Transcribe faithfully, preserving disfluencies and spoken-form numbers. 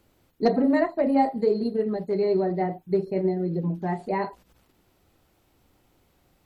La primera feria del libro en materia de igualdad de género y democracia